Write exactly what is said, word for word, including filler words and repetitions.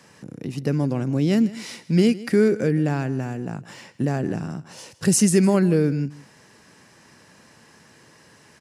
évidemment dans la moyenne, mais que la, la, la, la, la, précisément le...